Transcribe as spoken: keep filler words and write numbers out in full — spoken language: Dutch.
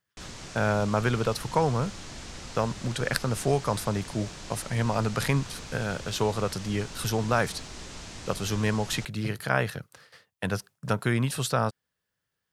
Uh, maar willen we dat voorkomen, dan moeten we echt aan de voorkant van die koe, of helemaal aan het begin, uh, zorgen dat het dier gezond blijft. Dat we zo min mogelijk zieke dieren krijgen. En dat, dan kun je niet volstaan